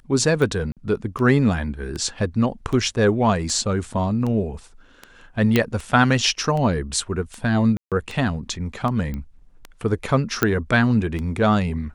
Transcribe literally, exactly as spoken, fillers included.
was evident that the Greenlanders had not pushed their way so far north, and yet the famished tribes would have found their account in coming, for the country abounded in game,